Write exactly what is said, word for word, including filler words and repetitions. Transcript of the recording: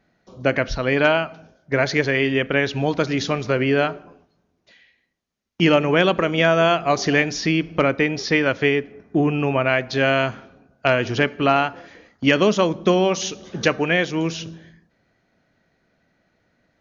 de capçalera, gràcies a ell he après moltes lliçons de vida i la novel·la premiada El silenci pretén ser, de fet, un homenatge a Josep Pla i a dos autors japonesos